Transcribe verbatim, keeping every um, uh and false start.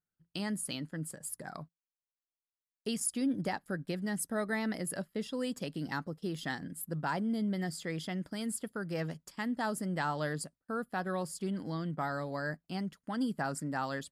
and San Francisco. A student debt forgiveness program is officially taking applications. The Biden administration plans to forgive ten thousand dollars per federal student loan borrower and twenty thousand dollars